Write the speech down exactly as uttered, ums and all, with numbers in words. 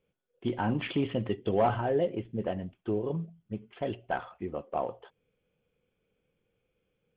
Die anschließende Torhalle ist mit einem Turm mit Zeltdach überbaut.